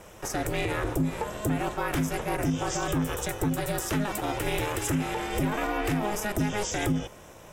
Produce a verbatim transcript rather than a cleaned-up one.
Ser mía, pero parece que recuerdo la noche cuando yo se la comía. Y ahora volvió ese T N T.